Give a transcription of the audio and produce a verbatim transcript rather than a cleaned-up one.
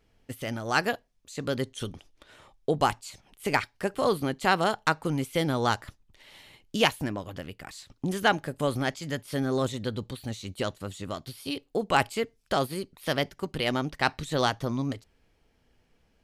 Не се налага, ще бъде чудно. Обаче, сега, какво означава, ако не се налага? И аз не мога да ви кажа. Не знам какво значи да ти се наложи да допуснеш идиот в живота си, обаче този съвет го приемам така пожелателно.